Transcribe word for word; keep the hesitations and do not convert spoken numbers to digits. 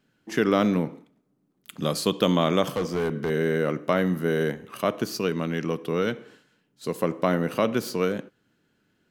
שלנו לעשות את המהלך הזה ב-אלפיים ואחת עשרה, אם אני לא טועה, סוף אלפיים ואחת עשרה,